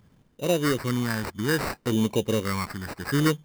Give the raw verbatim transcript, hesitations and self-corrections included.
ραδιοφωνία ες μπι ες, ελληνικό πρόγραμμα, φίλες και φίλοι.